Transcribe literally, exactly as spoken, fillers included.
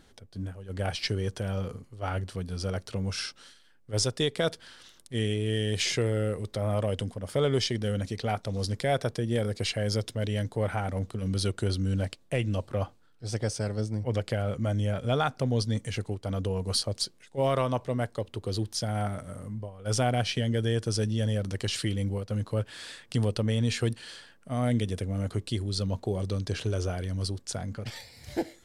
tehát nehogy a gázcsövét elvágd, vagy az elektromos vezetéket, és uh, utána rajtunk van a felelősség, de ő nekik látamozni kell, tehát egy érdekes helyzet, mert ilyenkor három különböző közműnek egy napra össze kell szervezni. Oda kell mennie lelátamozni, és akkor utána dolgozhatsz. És akkor arra a napra megkaptuk az utcába a lezárási engedélyt, ez egy ilyen érdekes feeling volt, amikor kim voltam én is, hogy ah, engedjetek már meg, hogy kihúzzam a kordont, és lezárjam az utcánkat.